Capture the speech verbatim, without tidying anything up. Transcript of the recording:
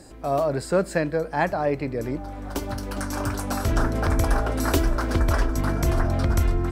uh, a research center at I I T Delhi.